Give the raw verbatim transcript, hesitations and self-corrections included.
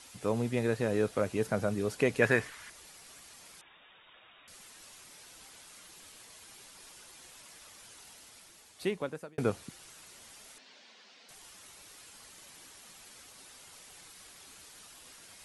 Todo muy bien, gracias a Dios, por aquí descansando. ¿Y vos qué? ¿Qué haces? Sí, ¿cuál te estás viendo?